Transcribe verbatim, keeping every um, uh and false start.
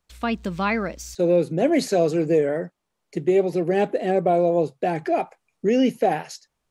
fight the virus. So those memory cells are there to be able to ramp the antibody levels back up really fast.